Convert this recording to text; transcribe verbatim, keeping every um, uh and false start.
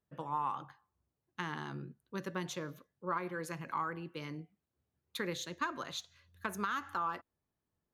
blog um, with a bunch of writers that had already been traditionally published, because my thought